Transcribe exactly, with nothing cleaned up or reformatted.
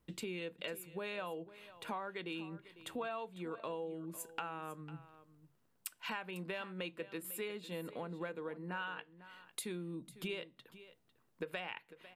as well, targeting twelve-year-olds, um, having them make a decision on whether or not to get the V A C.